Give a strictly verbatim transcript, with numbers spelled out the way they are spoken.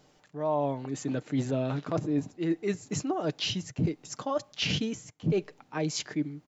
Wrong. It's in the freezer cause it's it it's it's not a cheesecake. It's called cheesecake ice cream.